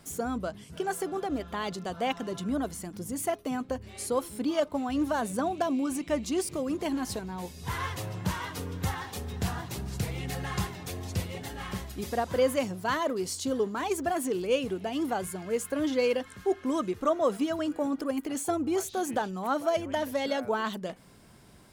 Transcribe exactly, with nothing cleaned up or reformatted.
Samba, que na segunda metade da década de mil novecentos e setenta sofria com a invasão da música disco internacional. E para preservar o estilo mais brasileiro da invasão estrangeira, o clube promovia o encontro entre sambistas da nova e da velha guarda.